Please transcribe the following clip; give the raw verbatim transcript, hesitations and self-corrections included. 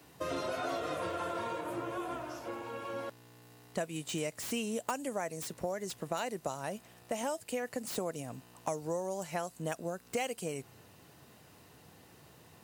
W G X C underwriting support is provided by the Healthcare Consortium, a rural health network dedicated